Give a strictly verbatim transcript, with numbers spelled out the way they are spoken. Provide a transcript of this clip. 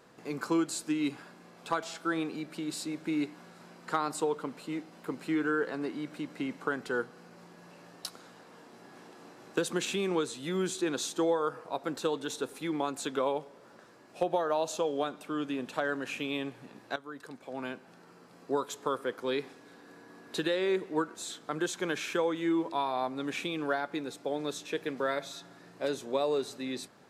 Includes the touchscreen E P C P console compu computer and the E P P printer. This machine was used in a store up until just a few months ago. Hobart also went through the entire machine. Every component works perfectly. Today we're, I'm just going to show you um, the machine wrapping this boneless chicken breast as well as these